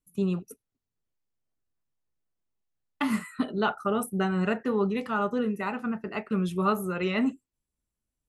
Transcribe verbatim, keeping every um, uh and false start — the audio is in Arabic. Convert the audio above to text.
اديني. لا خلاص، ده انا نرتب واجيلك على طول، انت عارفه انا في الاكل مش بهزر يعني.